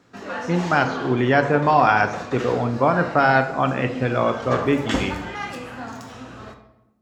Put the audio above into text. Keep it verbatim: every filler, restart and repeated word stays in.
این مسئولیت ما است که به عنوان فرد آن اطلاعات را بگیریم.